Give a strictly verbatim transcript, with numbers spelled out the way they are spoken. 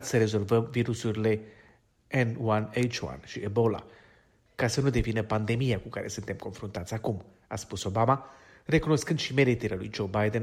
să rezolvăm virusurile N unu H unu și Ebola, ca să nu devină pandemia cu care suntem confruntați acum, a spus Obama, recunoscând și meritele lui Joe Biden